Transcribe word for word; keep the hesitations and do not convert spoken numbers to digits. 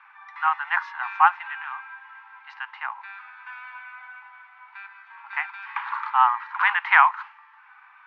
Now the next uh, fun thing to do is the tail. Okay, uh, when the tail